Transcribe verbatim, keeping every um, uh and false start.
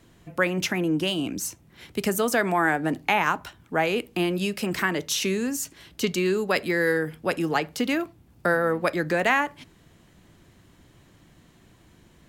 brain training games, because those are more of an app, right? And you can kind of choose to do what you're what you like to do or what you're good at.